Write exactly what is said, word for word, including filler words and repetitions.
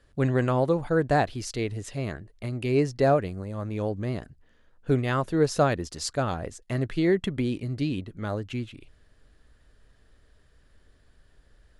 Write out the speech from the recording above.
When Rinaldo heard that, he stayed his hand and gazed doubtingly on the old man, who now threw aside his disguise and appeared to be indeed Malagigi.